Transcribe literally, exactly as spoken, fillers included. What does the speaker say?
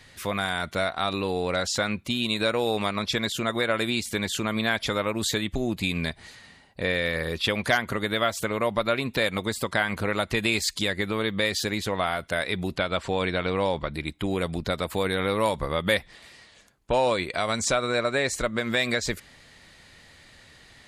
Allora, Santini da Roma, non c'è nessuna guerra alle viste, nessuna minaccia dalla Russia di Putin, eh, c'è un cancro che devasta l'Europa dall'interno, questo cancro è la tedeschia che dovrebbe essere isolata e buttata fuori dall'Europa, addirittura buttata fuori dall'Europa, vabbè. Poi, avanzata della destra, ben venga se...